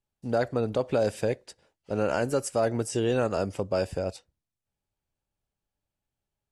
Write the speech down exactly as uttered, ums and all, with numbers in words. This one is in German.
merkt man den Dopplereffekt, wenn ein Einsatzwagen mit Sirene an einem vorbeifährt.